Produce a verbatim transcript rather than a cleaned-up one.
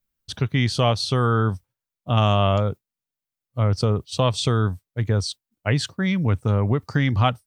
cookie soft serve. Uh, uh, it's a soft serve, I guess, ice cream with uh, whipped cream, hot